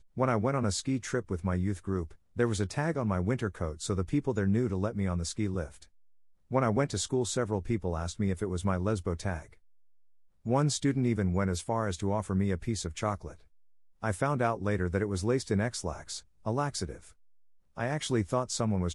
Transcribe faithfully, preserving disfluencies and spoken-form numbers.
When I went on a ski trip with my youth group, there was a tag on my winter coat so the people there knew to let me on the ski lift. When I went to school, several people asked me if it was my Lesbo tag. One student even went as far as to offer me a piece of chocolate. I found out later that it was laced in X-Lax, a laxative. I actually thought someone was